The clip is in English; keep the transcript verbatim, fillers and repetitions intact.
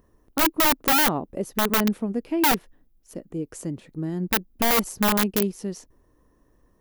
"I grabbed them up as we ran from the cave," said the eccentric man, "but bless my gaiters,